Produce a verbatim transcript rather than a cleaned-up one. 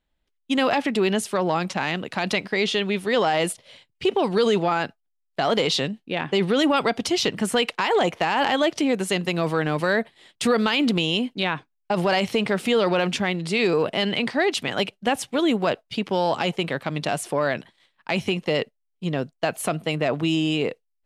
you know, after doing this for a long time, like content creation, we've realized people really want validation. Yeah. They really want repetition. Cause like, I like that. I like to hear the same thing over and over to remind me yeah. of what I think or feel or what I'm trying to do, and encouragement. Like that's really what people I think are coming to us for. And I think that, you know, that's something that we